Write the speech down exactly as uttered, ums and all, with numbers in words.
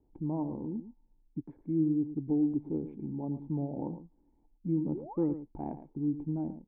Tomorrow, excuse the bold assertion once more, you must first pass through tonight.